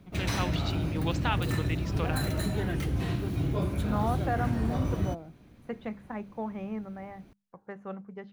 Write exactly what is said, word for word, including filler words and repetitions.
Completar os times. Eu gostava de loteria estourada. Nossa, era muito bom. Você tinha que sair correndo, né? A pessoa não podia te